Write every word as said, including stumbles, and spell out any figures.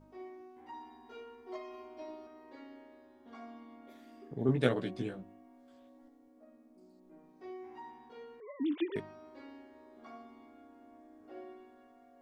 俺みたいなこと言ってるやん。